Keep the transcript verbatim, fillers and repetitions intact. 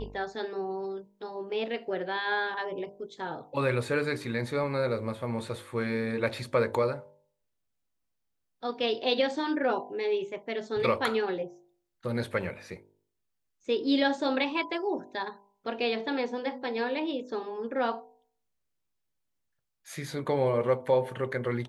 o sea, no, no me recuerda haberla escuchado. O de los Héroes del Silencio, una de las más famosas fue La Chispa Adecuada. Ok, ellos son rock, me dices, pero son Rock, españoles. son españoles, sí. Sí, ¿y los hombres G te gusta? Porque ellos también son de españoles y son rock. Sí, son como rock pop, rock and roll.